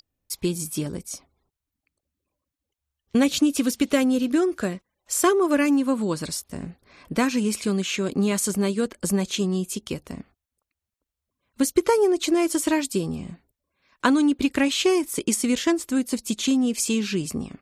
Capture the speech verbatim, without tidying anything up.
успеть сделать. Начните воспитание ребенка с самого раннего возраста, даже если он еще не осознает значение этикета. Воспитание начинается с рождения. Оно не прекращается и совершенствуется в течение всей жизни.